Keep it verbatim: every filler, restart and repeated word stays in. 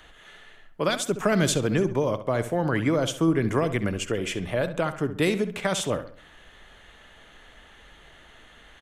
Well, that's the premise of a new book by former U S Food and Drug Administration head Doctor David Kessler.